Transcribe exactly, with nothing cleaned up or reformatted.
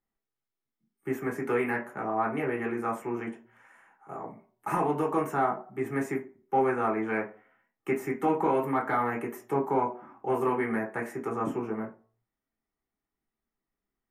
by sme si to inak nevedeli zaslúžiť. Alebo dokonca by sme si povedali, že keď si toľko odmakáme, keď si toľko ozdrobíme, tak si to zaslúžime.